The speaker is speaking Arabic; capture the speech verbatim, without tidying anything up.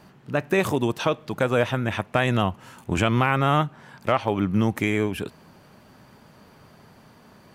بدك تاخد وتحط وكذا يا حني حطينا وجمعنا راحوا بالبنوكي وش...